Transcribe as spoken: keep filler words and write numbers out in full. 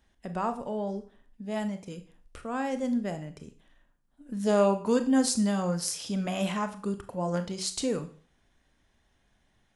Above all, vanity, pride and vanity, though goodness knows he may have good qualities too.